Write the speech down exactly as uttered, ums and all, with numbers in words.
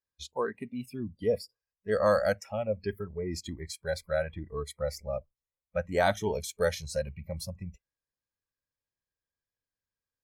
or it could be through gifts. There are a ton of different ways to express gratitude or express love, but the actual expression side, it becomes something